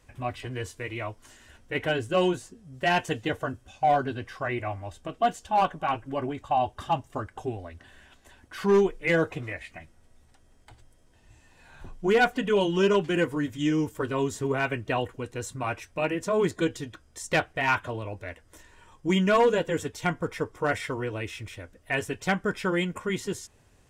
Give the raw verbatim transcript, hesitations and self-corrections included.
much in this video, because those that's a different part of the trade almost. But let's talk about what we call comfort cooling, true air conditioning. We have to do a little bit of review for those who haven't dealt with this much, but it's always good to step back a little bit. We know that there's a temperature-pressure relationship. As the temperature increases,